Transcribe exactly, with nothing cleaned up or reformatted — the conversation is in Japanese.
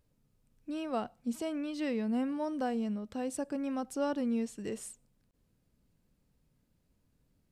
にいはにせんにじゅうよねん問題への対策にまつわるニュースです。